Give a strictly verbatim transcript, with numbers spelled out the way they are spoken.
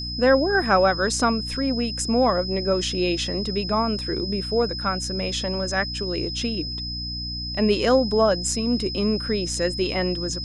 There were, however, some three weeks more of negotiation to be gone through before the consummation was actually achieved, and the ill blood seemed to increase as the end was approaching.